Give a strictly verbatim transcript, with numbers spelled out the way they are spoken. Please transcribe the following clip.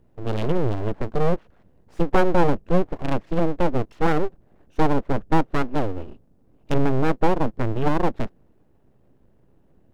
de la línea de P tres, citando el tuit reciente de Trump sobre su estatua verde. El magnate respondió rechazando